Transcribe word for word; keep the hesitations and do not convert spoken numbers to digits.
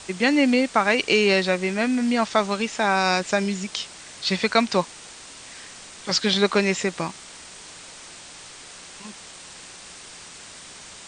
J'ai bien aimé, pareil, et euh, j'avais même mis en favori sa, sa musique. J'ai fait comme toi, parce que je le connaissais pas.